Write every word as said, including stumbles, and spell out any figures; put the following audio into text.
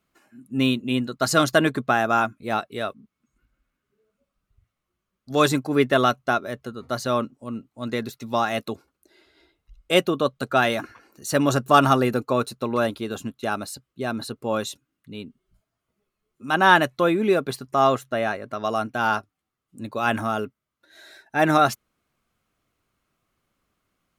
niin, niin tota, se on sitä nykypäivää ja, ja voisin kuvitella, että, että tota, se on, on, on tietysti vaan etu. Etu totta kai ja semmoiset vanhan liiton coachit on luojen kiitos nyt jäämässä, jäämässä pois, niin mä näen, että toi yliopistotausta ja, ja tavallaan tämä niin kuin N H L, N H L